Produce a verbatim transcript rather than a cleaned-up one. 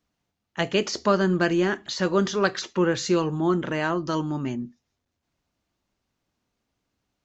Aquests poden variar segons l'exploració al món real del moment.